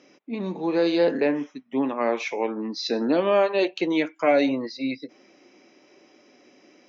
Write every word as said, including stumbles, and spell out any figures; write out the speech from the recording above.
Ineggura-a llan teddun ɣer ccɣel-nsen, lameɛna akken yeqqar yinzi iteddu.